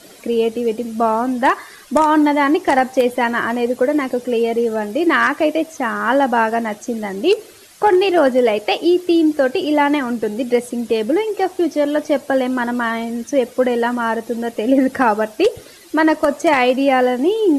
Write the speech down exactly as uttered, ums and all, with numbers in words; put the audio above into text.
Creativity బాగుందా బాగున్నదా అని ఖరాబ్ చేశానా అనేది కూడా నాకు క్లియర్ ఇవ్వండి. నాకైతే చాలా బాగా నచ్చిందండి. కొన్ని రోజులైతే ఈ థీమ్ తోటి ఇలానే ఉంటుంది డ్రెస్సింగ్ టేబుల్. ఇంకా ఫ్యూచర్లో చెప్పలేం, మన మైండ్స్ ఎప్పుడు ఎలా మారుతుందో తెలియదు కాబట్టి మనకు వచ్చే ఐడియాలని